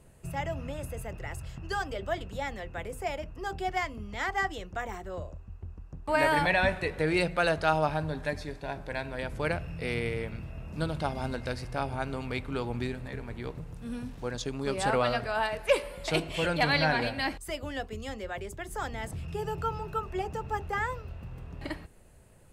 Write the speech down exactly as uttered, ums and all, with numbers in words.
Pasaron meses atrás, donde el boliviano, al parecer, no queda nada bien parado. La primera vez te, te vi de espalda, estabas bajando el taxi, yo estaba esperando allá afuera. Eh, no, no estabas bajando el taxi, estabas bajando un vehículo con vidrios negros, ¿me equivoco? Uh-huh. Bueno, soy muy Cuidado observador. Con lo que vas a decir. Son, fueron ya me lo imagino. Según la opinión de varias personas, quedó como un completo patán.